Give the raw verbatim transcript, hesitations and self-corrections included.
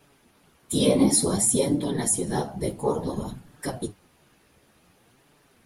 Tiene su asiento en la ciudad de Córdoba capital.